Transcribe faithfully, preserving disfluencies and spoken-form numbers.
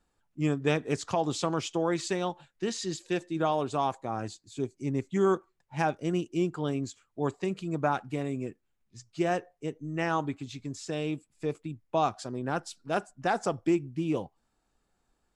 you know, that it's called a summer story sale. This is fifty dollars off, guys. So if, and if you're have any inklings or thinking about getting it, just get it now because you can save fifty bucks. I mean, that's, that's, that's a big deal.